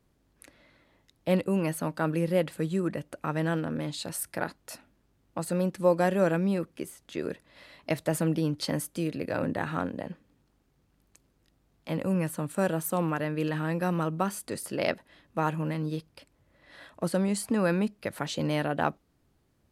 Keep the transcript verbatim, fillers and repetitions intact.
En unge som kan bli rädd för ljudet av en annan människas skratt och som inte vågar röra mjukisdjur eftersom de inte känns tydliga under handen. En unge som förra sommaren ville ha en gammal bastuslev var hon än gick och som just nu är mycket fascinerad av